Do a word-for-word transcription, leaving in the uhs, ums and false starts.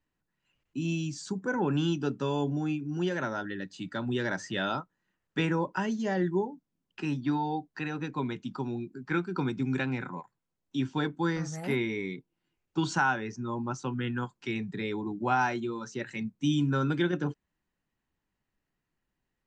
Y súper bonito todo, muy, muy agradable la chica, muy agraciada, pero hay algo que yo creo que cometí como un, creo que cometí un gran error. Y fue A pues ver. que tú sabes, ¿no? Más o menos que entre uruguayos y argentinos, no quiero que te